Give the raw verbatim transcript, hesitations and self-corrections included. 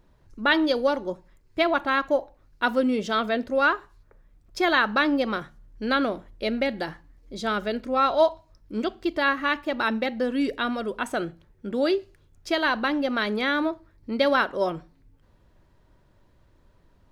bange worgo pewata ko avenue Jean vingt-trois cela bange ma nano e bedda Jean vingt-trois o njokkita ha keɓa bedda rue Amadou Assane Ndoye cela bange ma ñaamo ndewa ɗon